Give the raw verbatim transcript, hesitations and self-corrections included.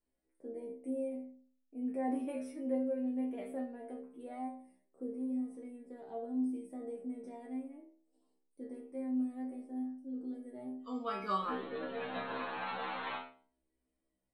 तो देखती है इनका रिएक्शन। देखो इन्होंने कैसा मेकअप किया है, खुद ही हंस रही है। तो अब हम शीशा देखने जा रहे हैं, तो देखते हैं हमारा कैसा लुक लग रहा है। Oh my God!